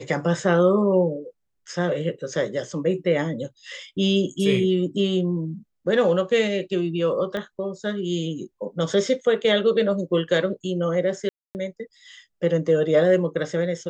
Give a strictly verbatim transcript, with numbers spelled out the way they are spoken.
que han pasado, ¿sabes? O sea, ya son veinte años. Y, Sí, y, y, bueno, uno que, que vivió otras cosas y no sé si fue que algo que nos inculcaron y no era ciertamente, pero en teoría la democracia venezolana